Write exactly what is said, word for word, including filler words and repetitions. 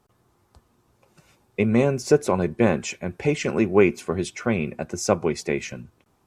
A man sits on a bench and patiently waits for his train at the subway station.